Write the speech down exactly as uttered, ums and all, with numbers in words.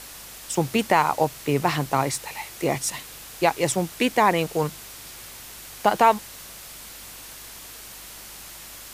sun pitää oppia vähän taistelemaan, tiedätkö? Ja, ja sun pitää niin kuin, tää on